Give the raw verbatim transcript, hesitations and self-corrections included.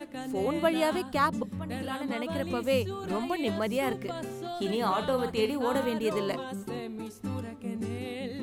Phone வழியாவே cab book பண்ணிக்கலாம்னு நினைக்கிறப்பவே ரொம்ப நிம்மதியா இருக்கு. இனி ஆட்டோவை தேடி ஓட வேண்டியதில்லை.